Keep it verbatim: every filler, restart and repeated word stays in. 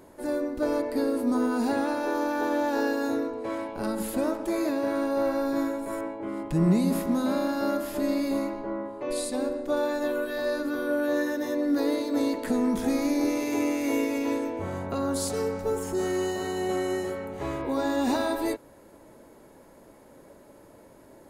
The back of my hand, I felt the earth beneath my feet. Sat by the river and it made me complete. Oh, simple thing, where have you